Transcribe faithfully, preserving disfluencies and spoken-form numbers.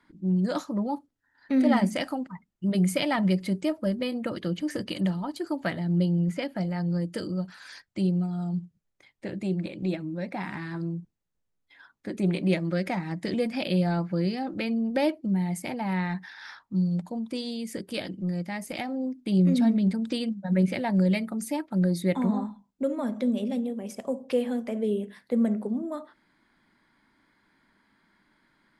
nữa không, đúng không? Tức là Ừm. sẽ không phải mình sẽ làm việc trực tiếp với bên đội tổ chức sự kiện đó, chứ không phải là mình sẽ phải là người tự tìm ờ, tự tìm địa điểm với cả tự tìm địa điểm với cả tự liên hệ ờ, với bên bếp, mà sẽ là ừm, công ty sự kiện người ta sẽ tìm cho mình Ừm. thông tin và mình sẽ là người lên concept và người duyệt, Ờ, đúng không? đúng rồi, tôi nghĩ là như vậy sẽ ok hơn, tại vì tụi mình cũng